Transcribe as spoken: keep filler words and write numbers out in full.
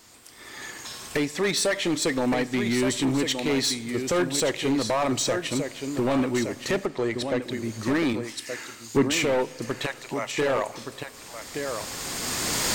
A three-section signal might be used, in which case the third section, the bottom section, the one that we would typically expect to be green, would show the protected left arrow.